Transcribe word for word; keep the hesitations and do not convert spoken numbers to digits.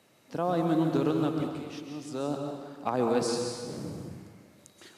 Трябва именно да рън application за iOS.